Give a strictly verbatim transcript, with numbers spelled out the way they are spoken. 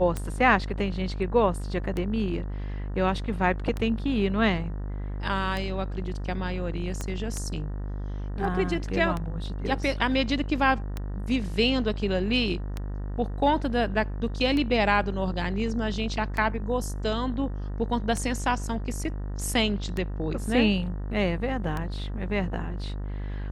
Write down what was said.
gosta. Você acha que tem gente que gosta de academia? Eu acho que vai porque tem que ir, não é? Ah, eu acredito que a maioria seja assim. Eu ah, acredito que, a, de que a, a medida que vai vivendo aquilo ali, por conta da, da, do que é liberado no organismo, a gente acabe gostando por conta da sensação que se sente depois, né? Sim, é verdade, é verdade.